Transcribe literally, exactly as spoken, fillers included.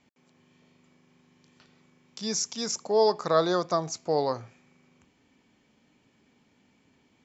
кис кис кола королева танцпола